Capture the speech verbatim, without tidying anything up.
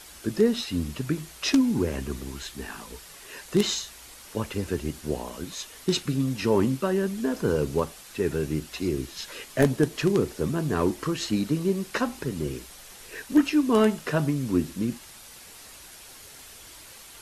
But there seemed to be two animals now. This, whatever it was, is being joined by another whatever it is, and the two of them are now proceeding in company. Would you mind coming with me,